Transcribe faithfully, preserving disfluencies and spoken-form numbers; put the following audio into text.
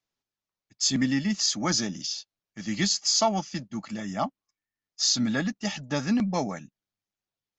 d timlilit s wazal-is, deg-s tessaweḍ tiddukla-a, tessemlal-d iḥeddaden n wawal.